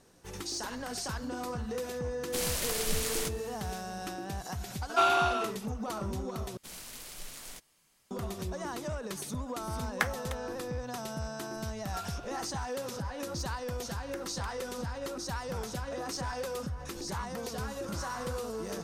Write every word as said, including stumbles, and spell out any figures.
ṣáná ṣáná wọlé aláwọ̀ lè mú gbà wúwo ọyà yóò lè súwà ọyà ṣayó ṣayó ṣayó ṣayó ṣayó ṣayó ṣayó ṣayó ṣayó ṣayó ṣayó.